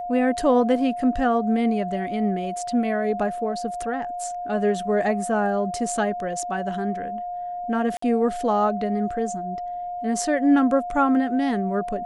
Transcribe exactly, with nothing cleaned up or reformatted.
We are told that he compelled many of their inmates to marry by force of threats. Others were exiled to Cyprus by the hundred. Not a few were flogged and imprisoned, and a certain number of prominent men were put